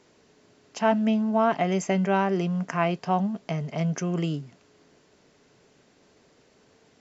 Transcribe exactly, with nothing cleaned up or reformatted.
Chan Meng Wah Alexander Lim Kay Tong and Andrew Lee